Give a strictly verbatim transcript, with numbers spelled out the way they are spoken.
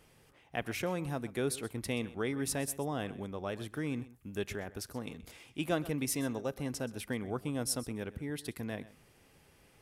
After showing how the ghosts are contained, Ray recites the line, "When the light is green, the trap is clean." Egon can be seen on the left-hand side of the screen working on something that appears to connect